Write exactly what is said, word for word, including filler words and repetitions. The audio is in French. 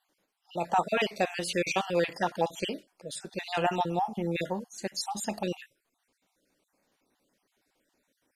La parole est à Monsieur Jean-Noël Carpentier pour soutenir l'amendement numéro sept cent cinquante-deux.